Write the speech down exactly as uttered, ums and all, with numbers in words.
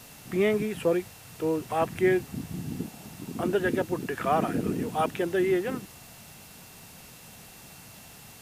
पिएंगी sorry तो आपके अंदर जाके आपको डकार आएगा, जो आपके अंदर ये है ना